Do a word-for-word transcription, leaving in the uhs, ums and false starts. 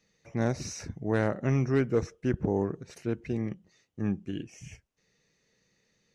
darkness were hundreds of people sleeping in peace.